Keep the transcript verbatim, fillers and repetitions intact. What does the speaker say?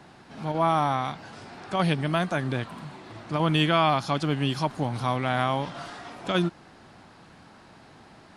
เพราะว่าก็เห็นกันมาตั้งแต่เด็กแล้ววันนี้ก็เขาจะไปมีครอบครัวของเขาแล้วก็